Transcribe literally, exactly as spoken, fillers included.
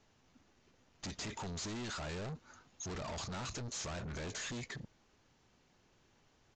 Die Tecumseh-Reihe wurde auch nach dem Zweiten Weltkrieg